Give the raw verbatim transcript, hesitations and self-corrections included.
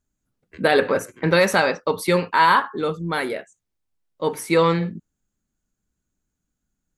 Dale, pues. Entonces, sabes, opción A, los mayas. Opción